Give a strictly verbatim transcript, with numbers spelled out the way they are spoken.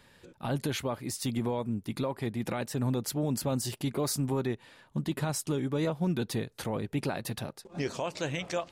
Altersschwach ist sie geworden, die Glocke, die dreizehnhundertzweiundzwanzig gegossen wurde und die Kastler über Jahrhunderte treu begleitet hat. Wir Kastler hängen